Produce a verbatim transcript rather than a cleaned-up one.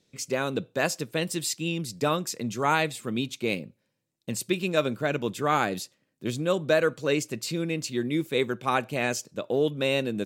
breaks down the best defensive schemes, dunks, and drives from each game. And speaking of incredible drives, there's no better place to tune into your new favorite podcast, The Old Man and the